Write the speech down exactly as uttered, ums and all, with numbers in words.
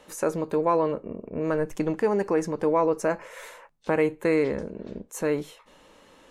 все змотивувало, у мене такі думки виникли, і змотивувало це перейти цей